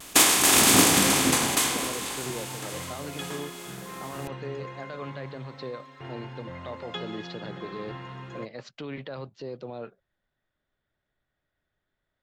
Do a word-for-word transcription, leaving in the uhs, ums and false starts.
story আছে ভালো, তাহলে কিন্তু আমার মতে অ্যাটাক অন টাইটান হচ্ছে একদম টপ অফ দ্য লিস্টে থাকবে, যে মানে স্টোরিটা হচ্ছে তোমার